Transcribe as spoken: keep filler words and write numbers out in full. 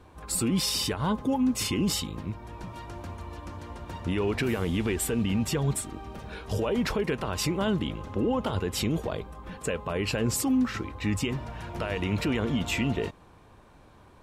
随霞光前行。有这样一位森林骄子，怀揣着大兴安岭博大的情怀，在白山松水之间，带领这样一群人